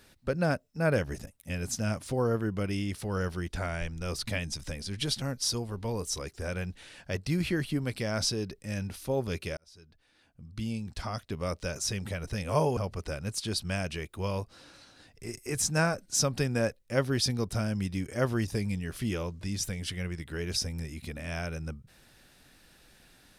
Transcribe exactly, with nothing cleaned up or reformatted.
but not not everything. And it's not for everybody, for every time, those kinds of things. There just aren't silver bullets like that. And I do hear humic acid and fulvic acid being talked about, that same kind of thing. Oh, help with that. And it's just magic. Well, it's not something that every single time you do everything in your field, these things are going to be the greatest thing that you can add. And the